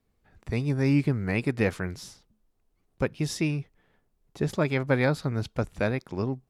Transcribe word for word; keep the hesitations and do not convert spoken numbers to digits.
thinking that you can make a difference. But you see, just like everybody else on this pathetic little